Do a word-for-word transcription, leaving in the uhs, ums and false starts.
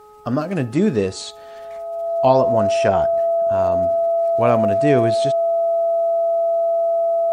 I'm not going to do this all at one shot. Um, what I'm going to do is just